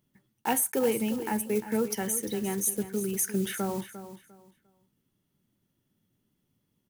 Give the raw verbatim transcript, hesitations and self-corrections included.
escalating as they protested against the police control.